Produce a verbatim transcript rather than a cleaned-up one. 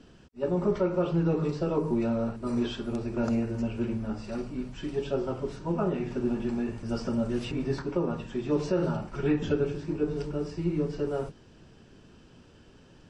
Ja mam kontrakt ważny do końca roku. Ja mam jeszcze do rozegrania jeden mecz w eliminacjach i przyjdzie czas na podsumowania i wtedy będziemy zastanawiać się i dyskutować. Przyjdzie ocena gry przede wszystkim reprezentacji i ocena